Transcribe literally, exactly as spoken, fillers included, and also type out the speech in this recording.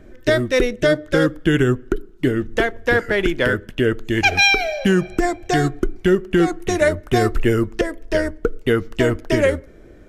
Derp diddy derp derp derp derp derp derpity derp derp derp derp derp derp derp derp derp derp derp derp derp derp derp derp.